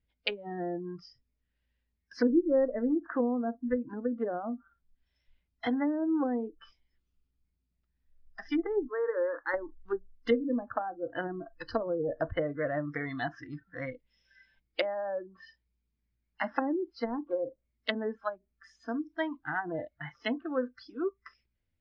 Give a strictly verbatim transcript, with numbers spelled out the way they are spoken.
And so he did. Everything's cool. Nothing big, no big deal. And then, like, a few days later, I was digging in my closet, and I'm totally a pig, right? I'm very messy, right? And I find this jacket, and there's, like, something on it. I think it was puke.